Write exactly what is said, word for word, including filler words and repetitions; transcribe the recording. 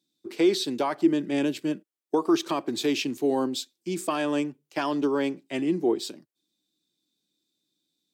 case and document management, workers' compensation forms, e-filing, calendaring, and invoicing.